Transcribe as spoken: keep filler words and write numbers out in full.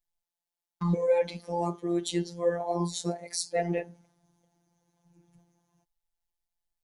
Theoretical approaches were also expanded.